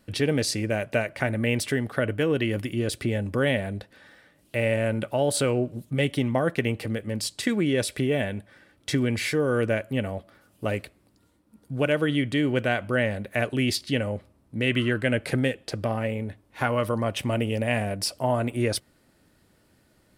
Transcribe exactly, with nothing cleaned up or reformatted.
legitimacy, that that kind of mainstream credibility of the E S P N brand, and also making marketing commitments to E S P N to ensure that, you know, like whatever you do with that brand, at least, you know, maybe you're going to commit to buying however much money in ads on E S P N.